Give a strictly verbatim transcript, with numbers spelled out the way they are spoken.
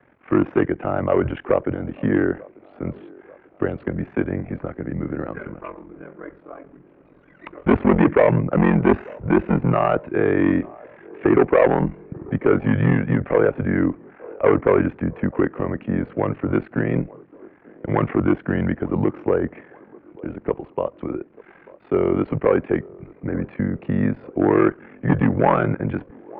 for the sake of time, I would just crop it into here, since Brant's going to be sitting. He's not going to be moving around too much. This would be a problem. I mean, this this is not a fatal problem, because you you you'd probably have to do. I would probably just do two quick chroma keys, one for this green and one for this green, because it looks like there's a couple spots with it. So this would probably take maybe two keys, or you could do one and just